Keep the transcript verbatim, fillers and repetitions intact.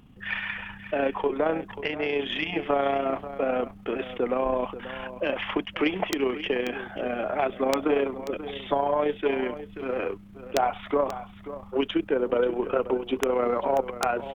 کلا انرژی و به اصطلاح فوتپرینتی رو که از لحاظ سایز دستگاه وجود داره برای به وجود داره برای آب از